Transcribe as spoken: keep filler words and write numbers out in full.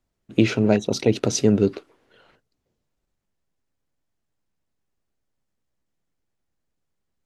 eh schon weiß, was gleich passieren wird.